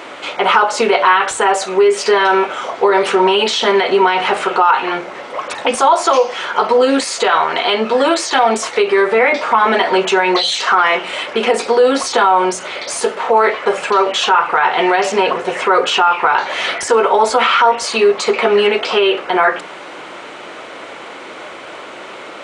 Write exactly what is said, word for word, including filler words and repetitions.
It helps you to access wisdom or information that you might have forgotten. It's also a blue stone, and blue stones figure very prominently during this time because blue stones support the throat chakra and resonate with the throat chakra. So it also helps you to communicate and articulate